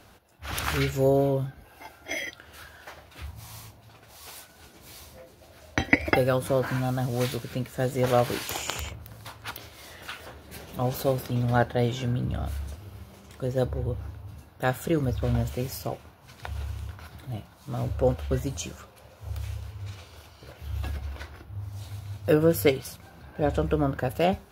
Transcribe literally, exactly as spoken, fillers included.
e vou pegar o solzinho lá na rua, o que tem que fazer lá hoje. Olha o solzinho lá atrás de mim, ó. Coisa boa. Tá frio, mas pelo menos tem sol. É, um ponto positivo. E vocês, já estão tomando café?